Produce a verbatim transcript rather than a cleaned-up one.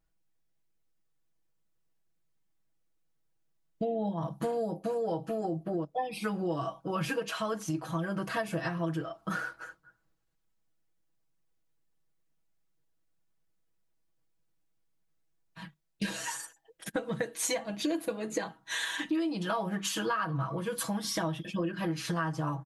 不不不不不，但是我我是个超级狂热的碳水爱好者。怎么讲？这怎么讲？因为你知道我是吃辣的嘛，我是从小学时候我就开始吃辣椒，